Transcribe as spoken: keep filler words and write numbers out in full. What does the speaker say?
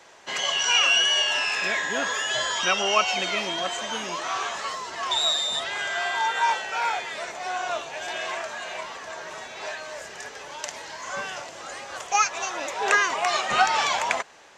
Yeah, good. Now we're watching the game. Watch the game.